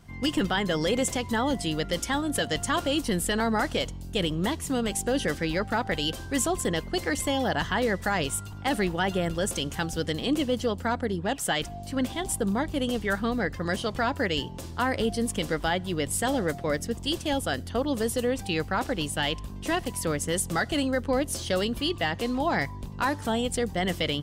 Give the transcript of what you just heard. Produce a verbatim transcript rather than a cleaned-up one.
We combine the latest technology with the talents of the top agents in our market. Getting maximum exposure for your property results in a quicker sale at a higher price. Every Wygand listing comes with an individual property website to enhance the marketing of your home or commercial property. Our agents can provide you with seller reports with details on total visitors to your property site, traffic sources, marketing reports, showing feedback, and more. Our clients are benefiting